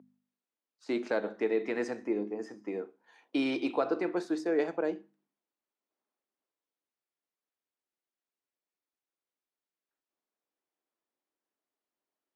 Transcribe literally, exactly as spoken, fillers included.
Sí, claro, tiene, tiene sentido, tiene sentido. ¿Y, y cuánto tiempo estuviste de viaje por ahí?